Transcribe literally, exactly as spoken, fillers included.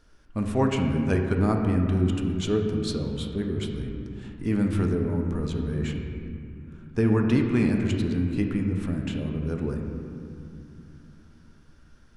Unfortunately, they could not be induced to exert themselves vigorously, even for their own preservation. They were deeply interested in keeping the French out of Italy.